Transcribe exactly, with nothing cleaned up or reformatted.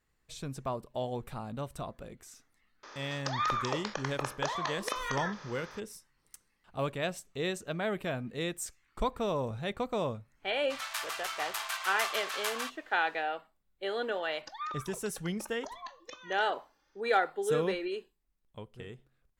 questions about all kind of topics. And today we have a special guest from where, Chris? Our guest is American. It's Coco. Hey, Coco. Hey, what's up, guys? I am in Chicago, Illinois. Is this a swing state? No, we are blue, so, baby. Okay.